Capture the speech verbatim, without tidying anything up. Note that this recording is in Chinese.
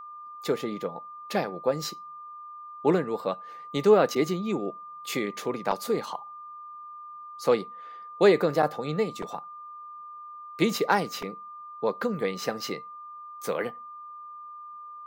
就是一种债务关系。无论如何，你都要竭尽义务去处理到最好。所以，我也更加同意那句话：比起爱情，我更愿意相信责任。